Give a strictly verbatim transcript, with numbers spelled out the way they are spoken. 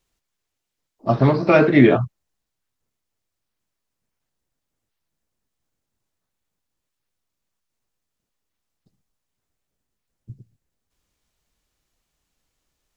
Hacemos otra de trivia.